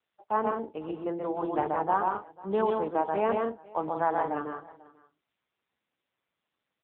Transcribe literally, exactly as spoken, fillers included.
Tan egiten dugun lana da, neurri batean ondoralana.